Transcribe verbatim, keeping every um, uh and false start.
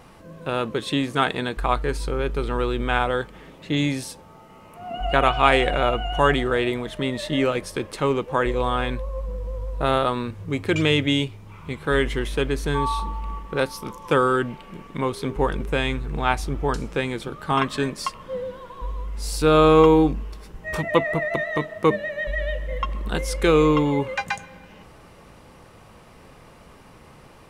uh, but she's not in a caucus, so that doesn't really matter. She's got a high uh, party rating, which means she likes to toe the party line. Um, we could maybe encourage her citizens, but that's the third most important thing. And the last important thing is her conscience. So let's go.